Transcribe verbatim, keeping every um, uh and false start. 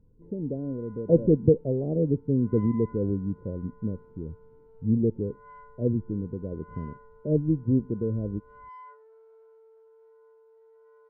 came down a little bit. Okay, but, but a lot of the things that we look at what you call next year, you look at everything that they got with Tenant. Every group that they have